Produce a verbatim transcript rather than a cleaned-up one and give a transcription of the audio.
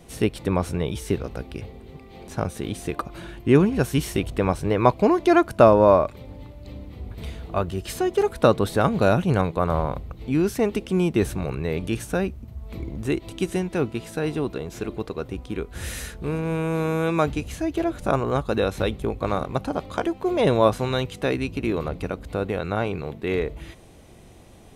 世来てますね。いっ世だったっけ ?さん 世、いっ世か。レオニダスいっ世来てますね。まあ、このキャラクターは、あ、撃砕キャラクターとして案外ありなんかな。優先的にですもんね。撃砕、敵全体を撃砕状態にすることができる。うーん、まあ、撃砕キャラクターの中では最強かな。まあ、ただ火力面はそんなに期待できるようなキャラクターではないので、